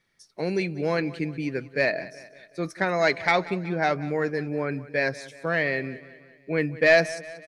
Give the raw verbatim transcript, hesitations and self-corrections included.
only one can be the best. So it's kind of like, how can you have more than one best friend when best